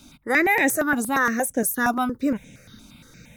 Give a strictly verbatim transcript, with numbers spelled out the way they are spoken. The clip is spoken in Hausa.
Ranar Asabar za a haska sabon fim.